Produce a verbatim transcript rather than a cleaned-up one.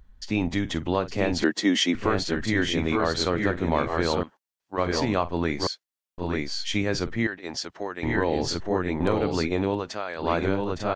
due to blood cancer. two She first appeared in the R. Sardakumar film, Rakshiya Police. She has appeared in supporting roles, supporting notably in Ulatayalida,